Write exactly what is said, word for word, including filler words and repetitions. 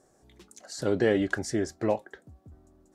So there you can see it's blocked.